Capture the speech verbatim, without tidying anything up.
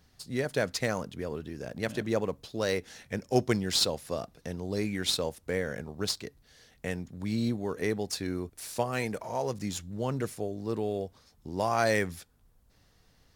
you have to have talent to be able to do that. You have yeah. to be able to play and open yourself up and lay yourself bare and risk it. And we were able to find all of these wonderful little live